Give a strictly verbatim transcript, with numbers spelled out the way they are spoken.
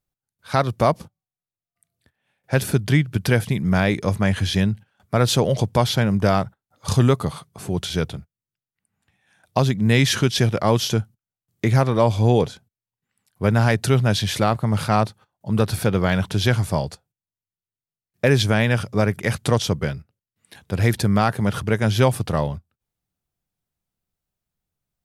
Gaat het, pap? Het verdriet betreft niet mij of mijn gezin, maar het zou ongepast zijn om daar gelukkig voor te zetten. Als ik nee schud, zegt de oudste, ik had het al gehoord. Waarna hij terug naar zijn slaapkamer gaat, omdat er verder weinig te zeggen valt. Er is weinig waar ik echt trots op ben. Dat heeft te maken met gebrek aan zelfvertrouwen.